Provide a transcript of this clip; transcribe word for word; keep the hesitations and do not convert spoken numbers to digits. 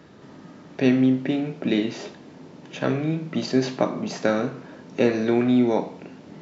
Pemimpin Place Changi Business Park Vista and Lornie Walk